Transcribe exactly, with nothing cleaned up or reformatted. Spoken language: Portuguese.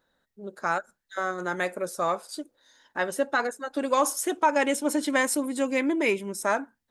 no caso, na, na Microsoft. Aí você paga a assinatura igual você pagaria se você tivesse o videogame mesmo, sabe?